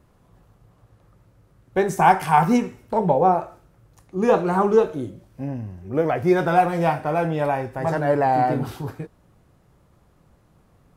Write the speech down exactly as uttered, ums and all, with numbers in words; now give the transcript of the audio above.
เป็นสาขาที่ต้องบอกว่าเลือกแล้วเลือกอีกอืมเลือกหลายที่นะตอนแรกนะยังตอนแรกมีอะไรแฟชั่นไอแลนด์